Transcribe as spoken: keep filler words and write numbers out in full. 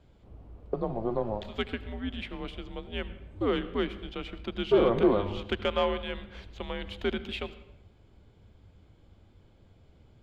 Wiadomo, wiadomo. To tak jak mówiliśmy właśnie, z, nie wiem, byłeś, byłeś w tym czasie wtedy, że, byłem, te, byłem. że te kanały, nie wiem, co mają cztery tysiące